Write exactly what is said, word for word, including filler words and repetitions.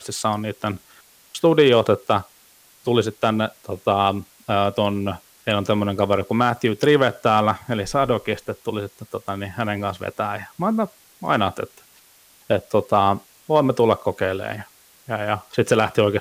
on niiden studiot, että tulisit tänne, tota, ton, heillä on tämmöinen kaveri kuin Matthew Trivet täällä, eli Sadokista, että tuli sitten tota, niin hänen kanssa vetää. Ja mä aina ajattelin, että, että tota, voimme tulla kokeilemaan. Ja, ja, ja sitten se lähti oikeastaan